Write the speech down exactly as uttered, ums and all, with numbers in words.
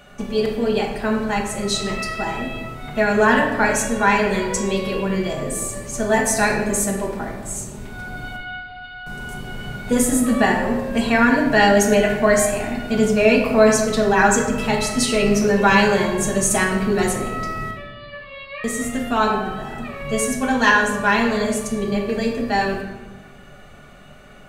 It's a beautiful yet complex instrument to play. There are a lot of parts to the violin to make it what it is, so let's start with the simple parts. This is the bow. The hair on the bow is made of horsehair. It is very coarse, which allows it to catch the strings on the violin so the sound can resonate. This is the fog of the bow. This is what allows the violinist to manipulate the bow